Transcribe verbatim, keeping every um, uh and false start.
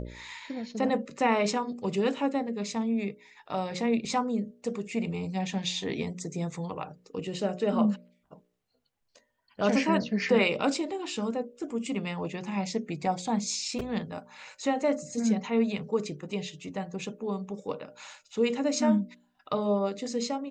是的，是的。在那在相，我觉得他在那个相遇，呃，相遇相命这部剧里面应该算是颜值巅峰了吧？我觉得是他最好看。嗯，然后确实，他看确实。对，而且那个时候在这部剧里面，我觉得他还是比较算新人的。虽然在此之前嗯他有演过几部电视剧，但都是不温不火的。所以他在相，嗯。呃，就是相命。